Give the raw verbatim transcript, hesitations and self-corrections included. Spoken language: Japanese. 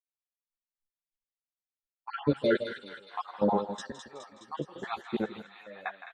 よくありますよね。あの、先生は自動車が好きなので、